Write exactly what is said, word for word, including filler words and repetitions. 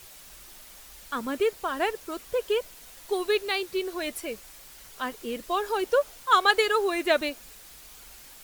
আমাদের পাড়ার প্রত্যেকের কোভিড নাইন্টিন হয়েছে আর এরপর হয়তো আমাদেরও হয়ে যাবে।